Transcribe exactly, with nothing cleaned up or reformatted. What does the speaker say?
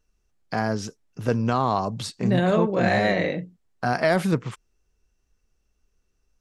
as the Knobs in no Copenhagen. way. Uh, after the performance,